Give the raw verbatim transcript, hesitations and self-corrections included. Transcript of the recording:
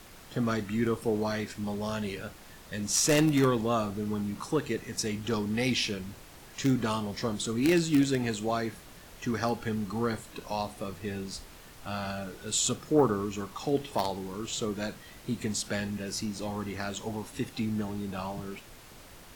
to my beautiful wife, Melania, and send your love. And when you click it, it's a donation to Donald Trump. So he is using his wife to help him grift off of his uh, supporters or cult followers so that he can spend, as he's already has, over fifty million dollars